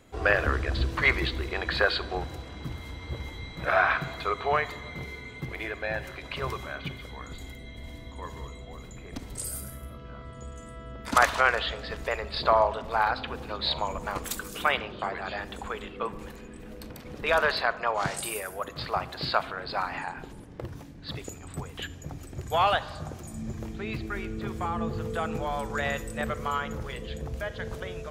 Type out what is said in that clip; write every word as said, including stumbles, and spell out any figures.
manner against a previously inaccessible... Ah, to the point, we need a man who can kill the bastards for us. Corvo is more than capable of that. My furnishings have been installed at last with no small amount of complaining by that antiquated boatman. The others have no idea what it's like to suffer as I have. Speaking of which... Wallace, please breathe two bottles of Dunwall Red, never mind which. Fetch a clean...